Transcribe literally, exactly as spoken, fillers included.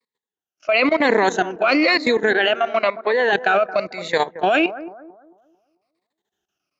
Farem un arròs amb guatlles i ho regarem amb una ampolla de cava contijoch, oi?